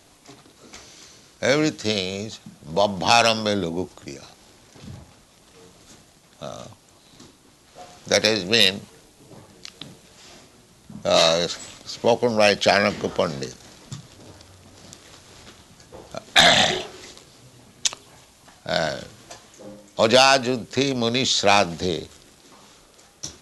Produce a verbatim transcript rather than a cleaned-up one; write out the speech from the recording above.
Everything is Babharambe Lagukriya. Uh, that has been uh, spoken by Chanakya Pandit. uh, Ajajuddhi Muni Shraddhe